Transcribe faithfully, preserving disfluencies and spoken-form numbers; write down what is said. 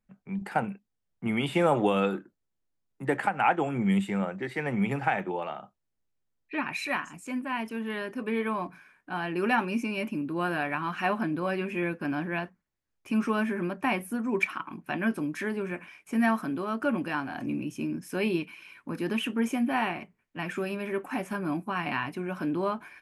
你看女明星啊，我你得看哪种女明星啊？这现在女明星太多了。是啊，是啊，现在就是特别是这种呃流量明星也挺多的，然后还有很多就是可能是听说是什么带资入场，反正总之就是现在有很多各种各样的女明星，所以我觉得是不是现在来说，因为是快餐文化呀，就是很多